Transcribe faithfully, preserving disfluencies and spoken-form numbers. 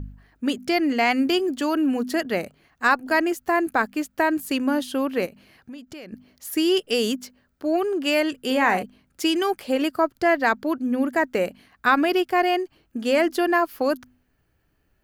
ᱢᱤᱫᱴᱮᱱ landing zone ᱢᱩᱪᱟᱹᱫ ᱨᱮ ᱟᱯᱷᱜᱟᱱᱤᱥᱛᱟᱱᱼᱯᱟᱠᱤᱥᱛᱟᱱ ᱥᱤᱢᱟᱹ ᱥᱩᱨ ᱨᱮ ᱢᱤᱫᱴᱮᱱ ᱥᱤ ᱮᱭᱤᱪ ᱯᱩᱱ ᱜᱮᱞ ᱮᱭᱟᱭ ᱪᱤᱱᱩᱠ ᱦᱮᱞᱤᱠᱟᱯᱴᱟᱨ ᱨᱟᱹᱯᱩᱫ ᱧᱩᱨ ᱠᱟᱛᱮ ᱟᱢᱮᱨᱤᱠᱟ ᱨᱮᱱ ᱜᱮᱞ ᱡᱚᱱᱟ ᱯᱷᱟᱹᱫ